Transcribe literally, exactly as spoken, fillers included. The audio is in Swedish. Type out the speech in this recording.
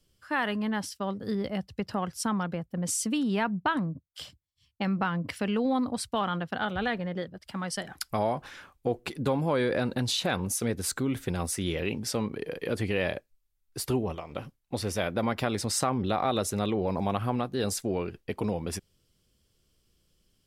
Skäringen Esvold i ett betalt samarbete med Svea Bank. En bank för lån och sparande för alla lägen i livet, kan man ju säga. Ja, och de har ju en, en tjänst som heter skuldfinansiering som jag tycker är strålande, måste jag säga. Där man kan liksom samla alla sina lån om man har hamnat i en svår ekonomisk